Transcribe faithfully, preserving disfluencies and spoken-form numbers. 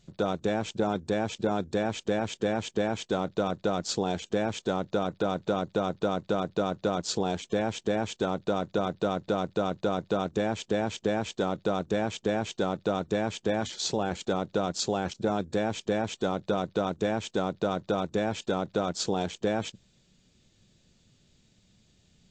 dot dash dot dash dot dash dash dash dash dot dot dot slash dash dot dot dot dot dot dot dot dot dot slash dash dash dot dot dot dot dot dot dot dot dash dash dash dot dot dash dash dot dot dash dash slash dot dot slash dot dash dash dot dot dot dash dot dot dot dash dot dot slash dash